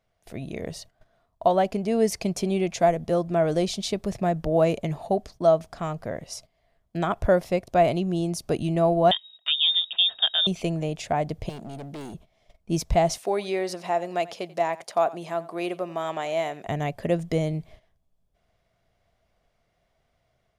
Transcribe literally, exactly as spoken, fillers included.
for years. All I can do is continue to try to build my relationship with my boy and hope love conquers. I'm not perfect by any means, but you know what? Anything they tried to paint me to be. These past four years of having my kid back taught me how great of a mom I am, and I could have been